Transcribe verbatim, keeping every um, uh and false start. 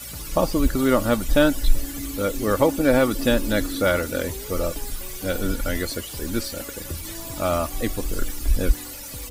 possibly because we don't have a tent, but we're hoping to have a tent next Saturday put up. Uh, I guess I should say this Saturday, uh, April third. If